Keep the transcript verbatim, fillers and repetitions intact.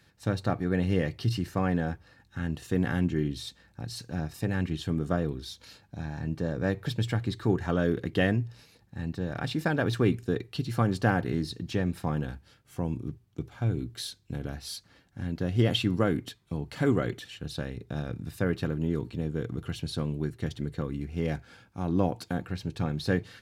First up, you're going to hear Kitty Finer and Finn Andrews. That's uh, Finn Andrews from the Vales. Uh, and uh, their Christmas track is called Hello Again. And uh, I actually found out this week that Kitty Finer's dad is Jem Finer from the Pogues, no less. And uh, he actually wrote, or co-wrote, should I say, uh, the Fairy Tale of New York, you know, the, the Christmas song with Kirsty MacColl you hear a lot at Christmas time. So